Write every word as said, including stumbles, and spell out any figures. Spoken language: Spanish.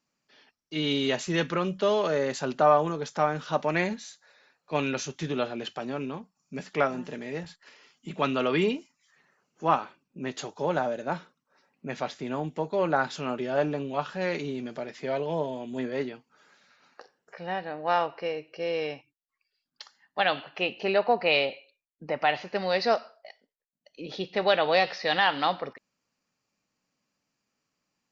Y así de pronto eh, saltaba uno que estaba en japonés con los subtítulos al español, ¿no? Mezclado entre medias. Y cuando lo vi, ¡guau! Me chocó, la verdad. Me fascinó un poco la sonoridad del lenguaje y me pareció algo muy bello. Claro, wow, qué, qué, bueno, qué, qué loco que te pareciste muy bello y dijiste, bueno, voy a accionar, ¿no? Porque